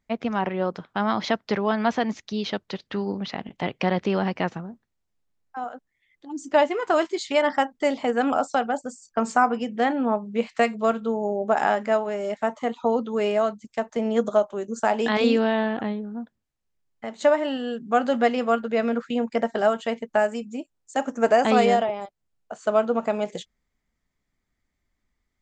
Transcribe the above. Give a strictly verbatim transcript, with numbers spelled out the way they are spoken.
حياتي مع الرياضة، فاهمة؟ شابتر واحد مثلا سكي، شابتر اتنين مش عارف كاراتيه، وهكذا بقى. اه لا، بس الكاراتيه ما طولتش فيه. انا خدت الحزام الاصفر بس بس كان صعب جدا وبيحتاج برضو بقى جو فتح الحوض ويقعد الكابتن يضغط ويدوس عليكي. ايوه، ايوه. شبه ال... برضو الباليه برضو بيعملوا فيهم كده في الاول شويه التعذيب دي، بس انا كنت بدايه ايوه، صغيره يعني. بس برضو ما كملتش.